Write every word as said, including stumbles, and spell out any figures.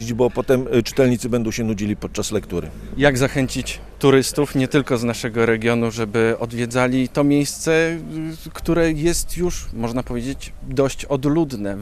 bo potem czytelnicy będą się nudzili podczas lektury. Jak zachęcić turystów, nie tylko z naszego regionu, żeby odwiedzali to miejsce, które jest już, można powiedzieć, dość odludne.